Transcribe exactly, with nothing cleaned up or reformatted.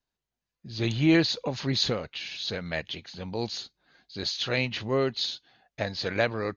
The years of research, the magic symbols, the strange words, and the elaborate